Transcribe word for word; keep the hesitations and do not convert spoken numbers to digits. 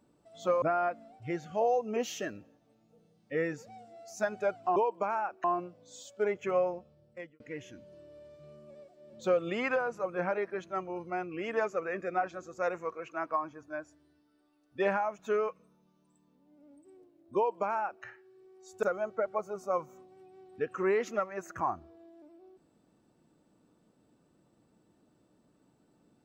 So that his whole mission is centered on go back on spiritual education. So leaders of the Hare Krishna movement, leaders of the International Society for Krishna Consciousness, they have to go back to the seven purposes of the creation of ISKCON.